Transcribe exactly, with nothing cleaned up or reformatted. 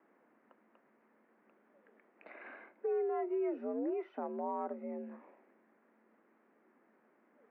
Ненавижу Миша Марвин.